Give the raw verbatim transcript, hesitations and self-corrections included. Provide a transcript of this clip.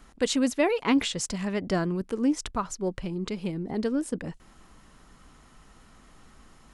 but she was very anxious to have it done with the least possible pain to him and Elizabeth.